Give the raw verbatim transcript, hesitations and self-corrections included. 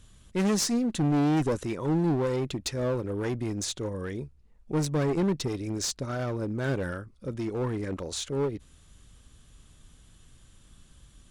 It has seemed to me that the only way to tell an Arabian story was by imitating the style and manner of the Oriental story.